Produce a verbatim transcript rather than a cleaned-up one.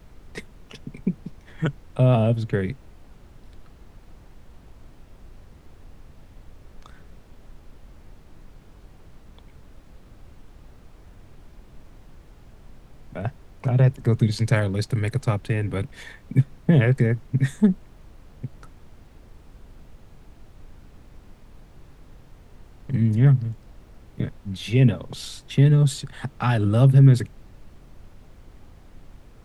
Uh, that was great. Uh, I'd have to go through this entire list to make a top ten, but yeah, okay. Mm, yeah. Yeah. Genos. Genos. I love him as a